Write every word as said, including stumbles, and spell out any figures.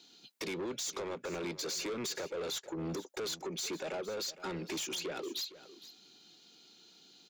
Tributs com a penalitzacions cap a les conductes considerades antisocials.